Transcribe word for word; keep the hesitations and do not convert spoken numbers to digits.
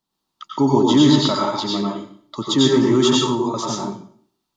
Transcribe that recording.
午後じゅうじから始まり、途中で夕食を挟み、